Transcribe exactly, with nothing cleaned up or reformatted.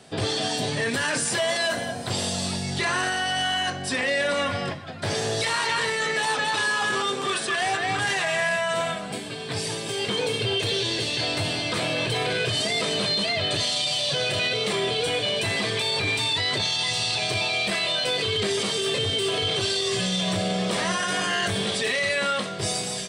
And I said, God damn, God damn that power pushing man. God damn.